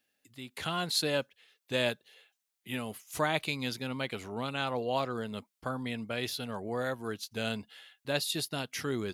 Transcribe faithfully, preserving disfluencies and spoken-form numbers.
the concept that, you know, fracking is going to make us run out of water in the Permian Basin or wherever it's done, that's just not true.